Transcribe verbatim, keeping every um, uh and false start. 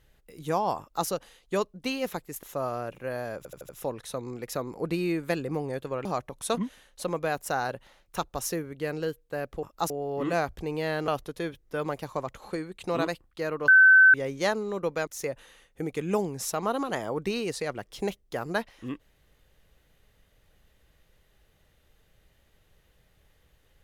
Ja, alltså ja, det är faktiskt för, eh, för folk som liksom, och det är ju väldigt många utav våra hört också, mm. som har börjat så här tappa sugen lite på alltså, mm. löpningen, mötet ute, och man kanske har varit sjuk några mm. veckor och då jag igen och då börjar man se hur mycket långsammare man är, och det är så jävla knäckande. Mm.